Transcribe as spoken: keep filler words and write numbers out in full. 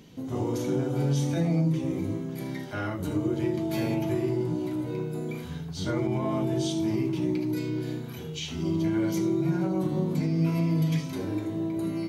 Both of us thinking how good it can be. Someone is sneaking, she doesn't know he's there.